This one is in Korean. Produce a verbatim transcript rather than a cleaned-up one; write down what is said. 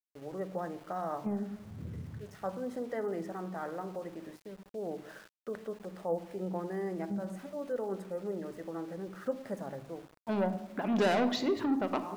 모르겠고 하니까 음. 그 자존심 때문에 이 사람한테 알랑거리기도 싫고 또 또 또 더 웃긴 거는 약간 음. 새로 들어온 젊은 여직원한테는 그렇게 잘해줘. 어머, 남자야 혹시 상사가?